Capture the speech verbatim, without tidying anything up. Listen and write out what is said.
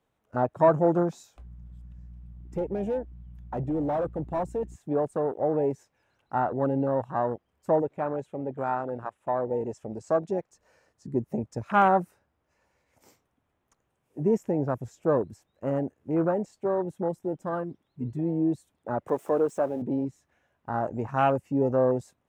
uh, card holders, tape measure. I do a lot of composites. We also always uh, want to know how tall the camera is from the ground and how far away it is from the subject. It's a good thing to have. These things are for strobes, and we rent strobes most of the time. We do use uh, Profoto seven B's. Uh, we have a few of those.